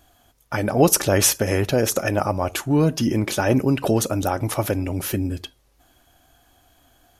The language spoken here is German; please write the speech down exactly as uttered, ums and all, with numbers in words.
Ein Ausgleichsbehälter ist eine Armatur, die in Klein- und Großanlagen Verwendung findet.